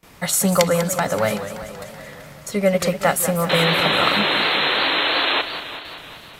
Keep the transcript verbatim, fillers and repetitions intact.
are single bands, by the way. So you're going to take that single band and put it on.